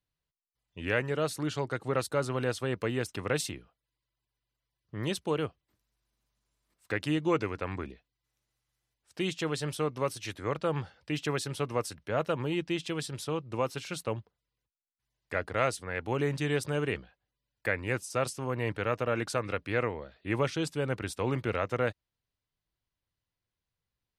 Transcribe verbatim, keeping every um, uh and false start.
Я не раз слышал, как вы рассказывали о своей поездке в Россию. Не спорю. В какие годы вы там были? В тысяча восемьсот двадцать четвёртом, тысяча восемьсот двадцать пятом и тысяча восемьсот двадцать шестом. Как раз в наиболее интересное время. Конец царствования императора Александра Первого и восшествие на престол императора